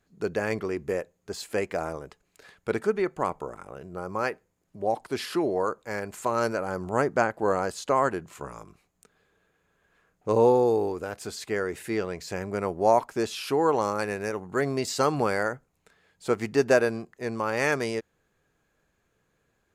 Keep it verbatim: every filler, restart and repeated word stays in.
the dangly bit, this fake island. But it could be a proper island, and I might walk the shore and find that I'm right back where I started from. Oh, that's a scary feeling. Say, I'm going to walk this shoreline and it'll bring me somewhere. So if you did that in, in Miami,